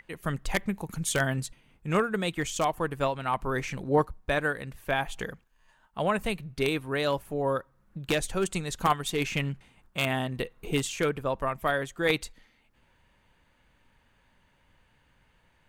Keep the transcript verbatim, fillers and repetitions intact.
from technical concerns in order to make your software development operation work better and faster. I want to thank Dave Rael for guest hosting this conversation, and his show Developer on Fire is great.